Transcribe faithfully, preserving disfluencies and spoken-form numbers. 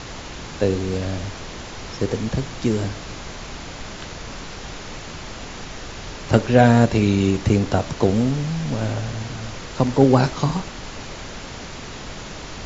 từ sự tỉnh thức chưa? Thật ra thì thiền tập cũng không có quá khó.